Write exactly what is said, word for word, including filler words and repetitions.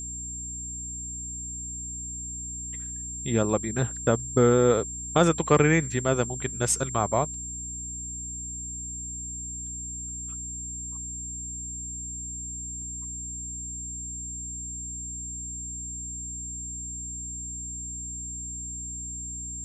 يلا بينا. طب آه، ماذا تقررين، في ماذا ممكن نسأل مع بعض؟